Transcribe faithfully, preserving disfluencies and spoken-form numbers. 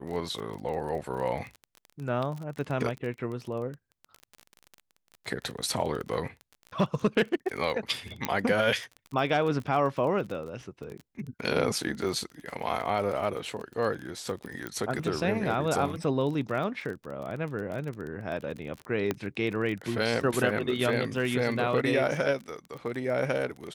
was uh, lower overall. No, at the time yeah. my character was lower. Character was taller though. Taller? You know, my guy. My guy was a power forward though. That's the thing. Yeah, so you just, you know, I had a, I had a short guard. You just took me. You took I'm it just saying, I was, I was a lowly brown shirt, bro. I never, I never had any upgrades or Gatorade boosts fam, or whatever fam, the youngins fam, are using fam, nowadays. The hoodie I had, the, the hoodie I had was